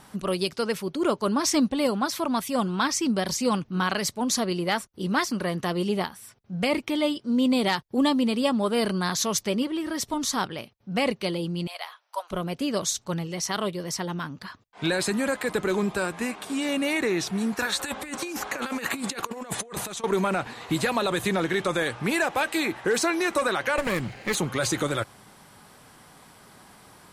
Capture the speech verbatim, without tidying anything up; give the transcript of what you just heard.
Un proyecto de futuro con más empleo, más formación, más inversión, más responsabilidad y más rentabilidad. Berkeley Minera, una minería moderna, sostenible y responsable. Berkeley Minera, comprometidos con el desarrollo de Salamanca. La señora que te pregunta ¿de quién eres? Mientras te pellizca la mejilla con una fuerza sobrehumana y llama a la vecina al grito de «¡Mira, Paqui! ¡Es el nieto de la Carmen!». Es un clásico de la...